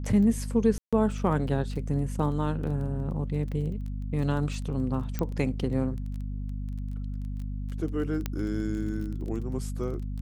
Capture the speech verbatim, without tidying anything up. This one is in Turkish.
Tenis furyası var şu an gerçekten. İnsanlar eee, oraya bir yönelmiş durumda. Çok denk geliyorum. Bir de böyle eee, oynaması da